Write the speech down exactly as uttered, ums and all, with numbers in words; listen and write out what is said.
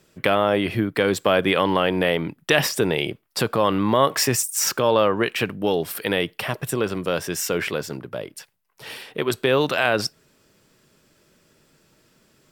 guy who goes by the online name Destiny took on Marxist scholar Richard Wolff in a capitalism versus socialism debate. It was billed as